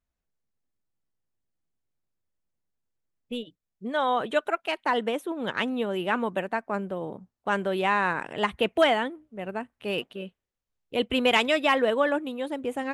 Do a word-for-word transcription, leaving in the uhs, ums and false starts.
Sí, no, yo creo que tal vez un año, digamos, ¿verdad? Cuando, cuando ya las que puedan, ¿verdad? Que, que el primer año ya luego los niños empiezan a